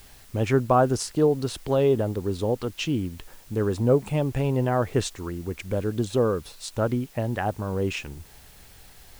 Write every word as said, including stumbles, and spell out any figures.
Measured by the skill displayed and the result achieved, there is no campaign in our history which better deserves study and admiration.